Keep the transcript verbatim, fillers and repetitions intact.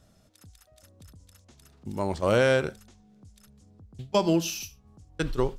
Vamos a ver. Vamos. Dentro.